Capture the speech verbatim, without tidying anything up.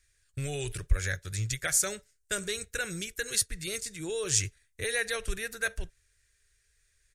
Um outro projeto de indicação também tramita no expediente de hoje. Ele é de autoria do deputado